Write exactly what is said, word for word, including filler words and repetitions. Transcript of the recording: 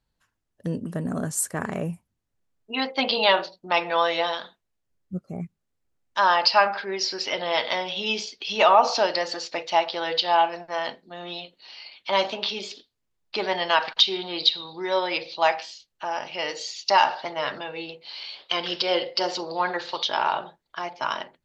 and Vanilla Sky. You're thinking of Magnolia. Okay. Uh, Tom Cruise was in it, and he's he also does a spectacular job in that movie. And I think he's given an opportunity to really flex uh, his stuff in that movie, and he did does a wonderful job, I thought.